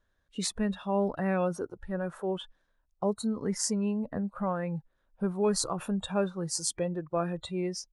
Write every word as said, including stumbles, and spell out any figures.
She spent whole hours at the pianoforte, alternately singing and crying, her voice often totally suspended by her tears.